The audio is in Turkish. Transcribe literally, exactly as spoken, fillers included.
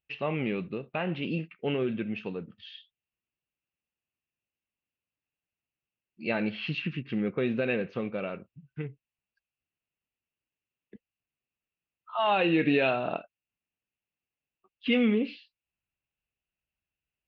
hoşlanmıyordu. Bence ilk onu öldürmüş olabilir. Yani hiçbir fikrim yok. O yüzden evet, son kararım. Hayır ya. Kimmiş?